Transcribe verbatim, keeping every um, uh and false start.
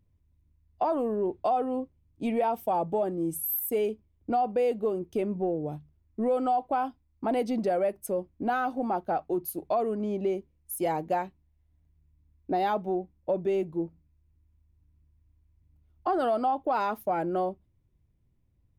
Ọ rụrụ ọrụ iri afọ abụọ na ise n'ọba ego nke mba ụwa, ruo n'ọkwa Managing Director na-ahụ maka otu ọrụ niile si aga na ya bụ ọba ego. Ọ nọrọ n'ọkwa a afọ anọ.